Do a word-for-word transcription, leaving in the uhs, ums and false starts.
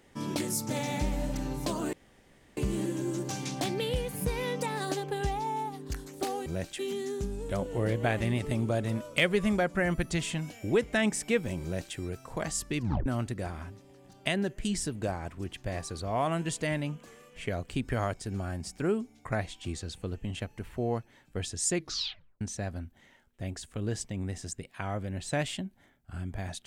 despair for you. Let me send down a prayer for let you. you. Don't worry about anything, but in everything by prayer and petition, with thanksgiving, let your requests be known to God. And the peace of God, which passes all understanding, shall keep your hearts and minds through Christ Jesus. Philippians chapter four, verses six and seven. Thanks for listening. This is the Hour of Intercession. I'm Pastor